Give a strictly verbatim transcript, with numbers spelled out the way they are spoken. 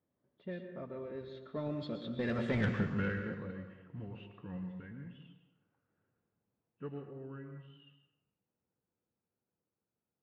tip, although it is chrome, so it's a bit of a fingerprint magnet like most chrome things. Double O-rings.